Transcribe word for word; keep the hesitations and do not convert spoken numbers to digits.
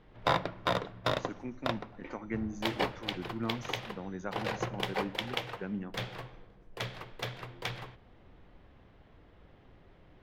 Ce canton est organisé autour de Doullens dans les arrondissements d'Abbeville et d'Amiens.